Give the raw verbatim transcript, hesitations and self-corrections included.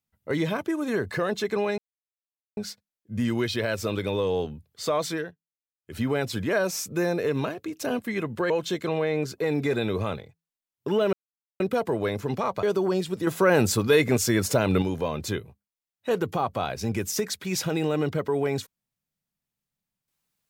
Are you happy with your current chicken wings? Do you wish you had something a little saucier? If you answered yes, then it might be time for you to break old chicken wings and get a new honey. Lemon pepper wing from Popeyes. Share the wings with your friends so they can see it's time to move on too. Head to Popeyes and get six-piece honey lemon pepper wings.